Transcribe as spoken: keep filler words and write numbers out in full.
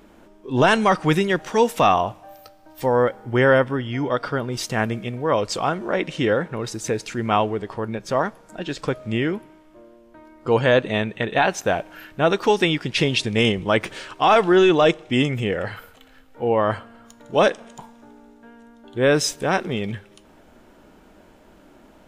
landmark within your profile for wherever you are currently standing in world. So I'm right here. Notice it says three mile where the coordinates are. I just click new. Go ahead and, and it adds that. Now the cool thing, you can change the name. Like, I really like being here. Or, what does that mean?